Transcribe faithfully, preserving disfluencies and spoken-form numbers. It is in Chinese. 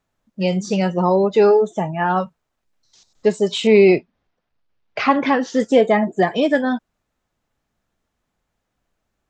年轻的时候就想要就是去看看世界这样子啊，因为真的